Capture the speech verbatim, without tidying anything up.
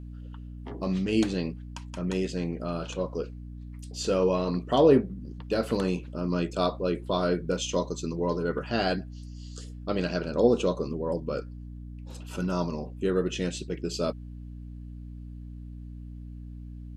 amazing, amazing uh, chocolate. So um, probably, definitely uh, my top like five best chocolates in the world I've ever had. I mean, I haven't had all the chocolate in the world, but phenomenal. If you ever have a chance to pick this up.